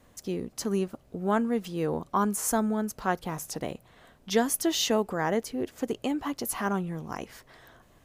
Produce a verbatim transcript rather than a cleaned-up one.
ask you to leave one review on someone's podcast today, just to show gratitude for the impact it's had on your life.